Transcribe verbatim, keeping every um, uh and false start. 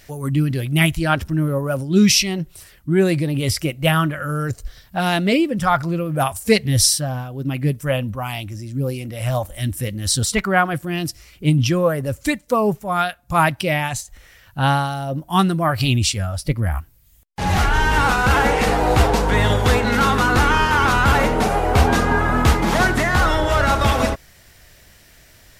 what we're doing to ignite the entrepreneurial revolution. Really going to just get down to earth. Uh, may even talk a little bit about fitness uh, with my good friend Brian, because he's really into health and fitness. So stick around, my friends. Enjoy the FitFo fo- podcast um, on the Mark Haney Show. Stick around. I've been waiting all my life. Run down what I've always...